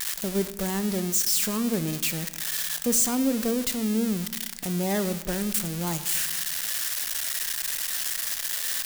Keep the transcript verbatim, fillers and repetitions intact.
But with Brandon's stronger nature, the sun would go to a moon, and there would burn for life.